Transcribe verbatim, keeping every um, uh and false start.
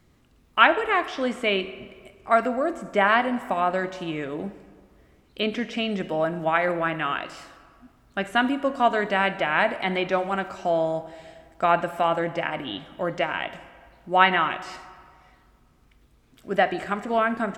I would actually say, are the words dad and father to you interchangeable, and why or why not? Like, some people call their dad dad and they don't want to call God the Father daddy or dad. Why not? Would that be comfortable or uncomfortable?